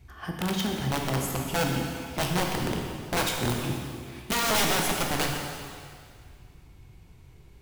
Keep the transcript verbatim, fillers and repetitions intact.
हताशा भरी परिस्थितियों में रहने के लिए मजबूर हैं।